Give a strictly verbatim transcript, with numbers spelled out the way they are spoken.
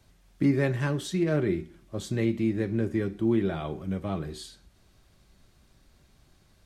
Bydd e'n haws i yrru os wnei di ddefnyddio dwylaw yn ofalus.